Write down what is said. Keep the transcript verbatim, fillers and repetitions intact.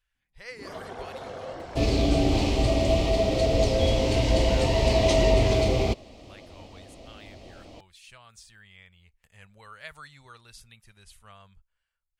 Hey everybody, like always, I am your host, Sean Sirianni, and wherever you are listening to this from,